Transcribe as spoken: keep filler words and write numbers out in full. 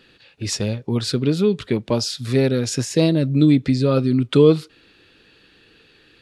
Isso é ouro sobre azul, porque eu posso ver essa cena no episódio no todo